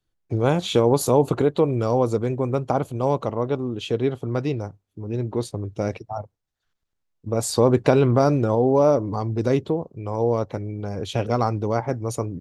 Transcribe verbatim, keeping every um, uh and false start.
ماشي. هو بص، هو فكرته ان هو ذا بينجون ده، انت عارف ان هو كان راجل شرير في المدينة، في مدينة جوثام، انت اكيد عارف. بس هو بيتكلم بقى ان هو عن بدايته، ان هو كان شغال عند واحد مثلا